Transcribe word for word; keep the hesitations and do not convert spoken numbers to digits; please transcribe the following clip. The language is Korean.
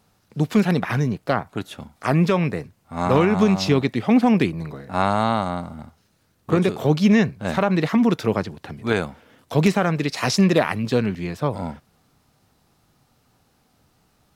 높은 산이 많으니까 그렇죠. 안정된 아. 넓은 지역에 또 형성돼 있는 거예요. 아. 그런데 그렇죠. 거기는 네. 사람들이 함부로 들어가지 못합니다. 왜요? 거기 사람들이 자신들의 안전을 위해서 어.